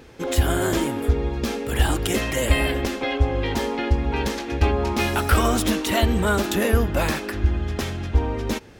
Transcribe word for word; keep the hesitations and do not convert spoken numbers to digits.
Time, but I'll get there. I caused a ten mile tailback.